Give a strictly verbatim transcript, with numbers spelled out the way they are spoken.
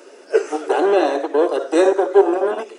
हम ध्यान में आया कि बहुत अध्ययन करके उन्होंने लिखी,